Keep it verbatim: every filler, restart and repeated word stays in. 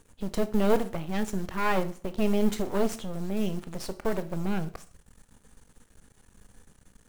He took note of the handsome tithes that came into Oyster le Main for the support of the monks.